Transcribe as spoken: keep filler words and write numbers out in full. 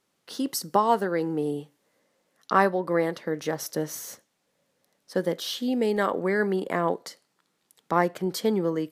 keeps bothering me, I will grant her justice, so that she may not wear me out by continually